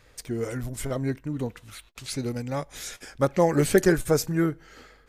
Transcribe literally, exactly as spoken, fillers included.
parce qu'elles vont faire mieux que nous dans tous ces domaines-là. Maintenant, le fait qu'elles fassent mieux